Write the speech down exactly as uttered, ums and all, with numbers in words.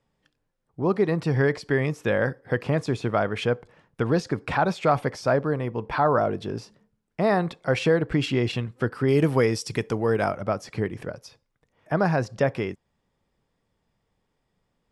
We'll get into her experience there, her cancer survivorship, the risk of catastrophic cyber-enabled power outages, and our shared appreciation for creative ways to get the word out about security threats. Emma has decades